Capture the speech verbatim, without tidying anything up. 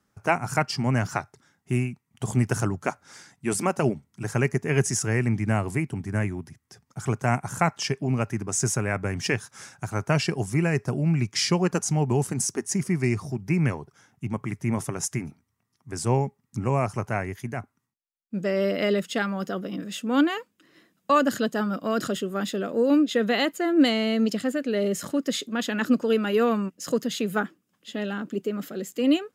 החלטה אחת שמונה אחת היא תוכנית החלוקה. יוזמת האום לחלק את ארץ ישראל למדינה ערבית ומדינה יהודית. החלטה אחת שאונר"א תתבסס עליה בהמשך. החלטה שהובילה את האום לקשור את עצמו באופן ספציפי וייחודי מאוד עם הפליטים הפלסטינים. וזו לא ההחלטה היחידה. ב-אלף תשע מאות ארבעים ושמונה, עוד החלטה מאוד חשובה של האום, שבעצם uh, מתייחסת לזכות, הש... מה שאנחנו קוראים היום, זכות השיבה של הפליטים הפלסטינים.